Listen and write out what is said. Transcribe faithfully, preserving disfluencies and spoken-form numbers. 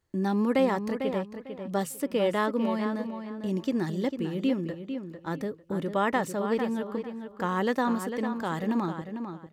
നമ്മുടെ യാത്രക്കിടെ ബസ് കേടാകുമോയെന്ന് എനിക്ക് നല്ല പേടിയുണ്ട്. അത് ഒരുപാട് അസൗകര്യങ്ങൾക്കും കാലതാമസത്തിനും കാരണമാകും.